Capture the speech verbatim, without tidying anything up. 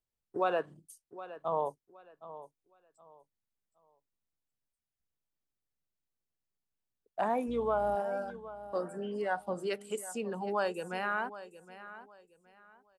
ولد ولد اه ولد اه ولد اه اه ايوه. ايوه. فظيع فظيع، فظيع تحسي ان هو يا فظيع تحسي ان جماعه هو يا جماعه